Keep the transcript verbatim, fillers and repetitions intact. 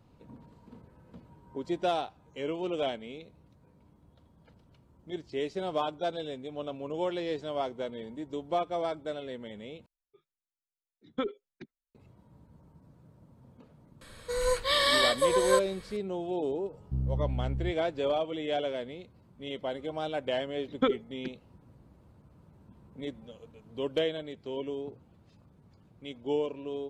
ఉచిత ఎరువులు కానీ మీరు చేసిన వాగ్దానాలు ఏంది? మొన్న మునుగోడులో చేసిన వాగ్దానం ఏంది? దుబ్బాక వాగ్దానాలు ఏమైనాయి? ఇవన్నిటి గురించి నువ్వు ఒక మంత్రిగా జవాబులు ఇవ్వాలి గాని నీ పనికి మాలిన డ్యామేజ్డ్ కిడ్నీ, నీ దొడ్డైన నీ తోలు, నీ గోర్లు,